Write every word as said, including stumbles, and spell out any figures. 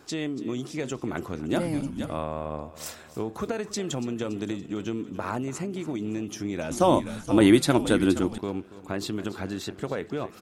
찜 뭐 인기가 조금 많거든요. 네. 어, 코다리찜 전문점들이 요즘 많이 생기고 있는 중이라서 아마 예비 창업자들은 조금 관심을 좀 가지실 필요가 있고요.